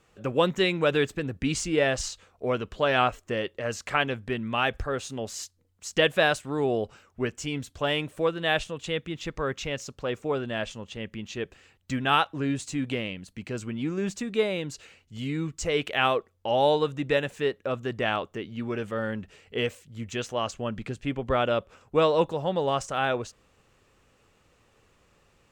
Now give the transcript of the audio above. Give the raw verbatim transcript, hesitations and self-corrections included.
The one thing, whether it's been the B C S or the playoff, that has kind of been my personal steadfast rule with teams playing for the national championship or a chance to play for the national championship: do not lose two games, because when you lose two games, you take out all of the benefit of the doubt that you would have earned if you just lost one. Because people brought up, well, Oklahoma lost to Iowa State.